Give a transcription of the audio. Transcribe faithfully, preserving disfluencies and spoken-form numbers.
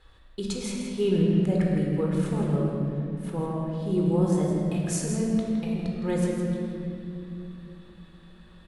It is him that we would follow, for he was an excellent and resolute